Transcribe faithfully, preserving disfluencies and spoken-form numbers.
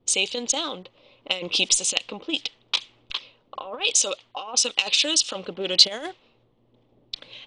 safe and sound and keeps the set complete. Alright, so awesome extras from Kabuto Terror.